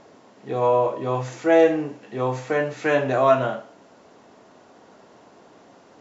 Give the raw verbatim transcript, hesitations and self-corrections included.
Your your friend your friend friend that one ah